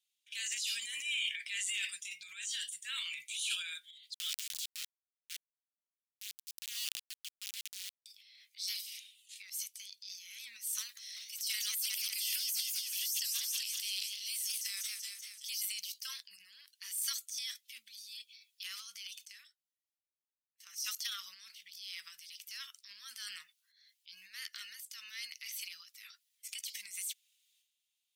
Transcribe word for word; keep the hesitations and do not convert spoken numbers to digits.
casé sur une année, le caser à côté de nos loisirs, et cetera. On n'est plus sur, euh, sur un... J'ai vu que c'était hier, il me semble, que tu as lancé quelque chose pour justement aider les auteurs, qu'ils aient du temps ou non, à sortir, publier et avoir des lecteurs. Enfin, sortir un roman, publier et avoir des lecteurs en moins d'un an. Une ma- un mastermind accélérateur. Est-ce que tu peux nous expliquer ?